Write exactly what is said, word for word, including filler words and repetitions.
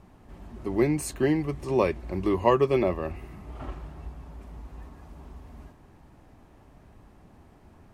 The wind screamed with delight and blew harder than ever.